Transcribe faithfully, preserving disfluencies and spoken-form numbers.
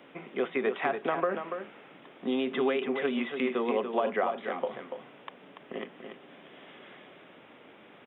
you'll see the test number. You need to wait until you see the little blood drop symbol.